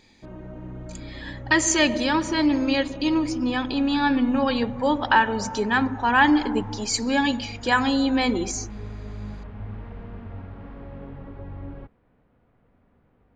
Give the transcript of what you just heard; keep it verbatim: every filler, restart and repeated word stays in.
Ass-agi, tanemmirt i nutni imi amennuɣ yewweḍ ar uzgen ameqqran deg yiswi i yefka i yiman-is.